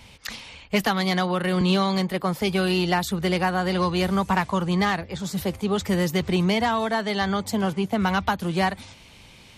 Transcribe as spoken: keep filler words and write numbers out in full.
Esta mañana hubo reunión entre Concello y la subdelegada del Gobierno para coordinar esos efectivos que desde primera hora de la noche nos dicen van a patrullar